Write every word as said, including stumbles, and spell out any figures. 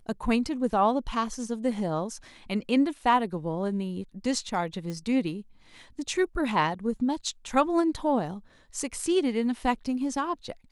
acquainted with all the passes of the hills, and indefatigable in the discharge of his duty, the trooper had, with much trouble and toil, succeeded in effecting his object.